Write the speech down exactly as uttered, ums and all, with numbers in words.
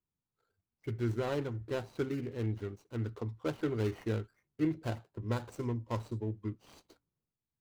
The design of gasoline engines and the compression ratio impact the maximum possible boost.